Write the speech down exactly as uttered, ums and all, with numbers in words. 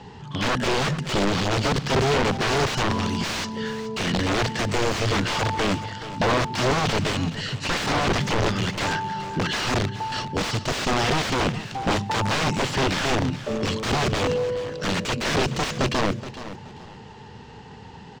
غدا يأتي وهو يرتدي رباع الصواريخ. كان يرتدي في الحرب ومتواجدا في سابق المملكة والحرب وسط الصواريخ والقذائف الحام والقنابل التي كانت تسقط